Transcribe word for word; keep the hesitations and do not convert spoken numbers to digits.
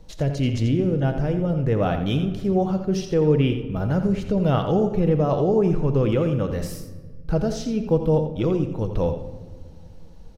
日立自由な台湾では人気を博しており、学ぶ人が多ければ多いほど良いのです。正しいこと、良いこと。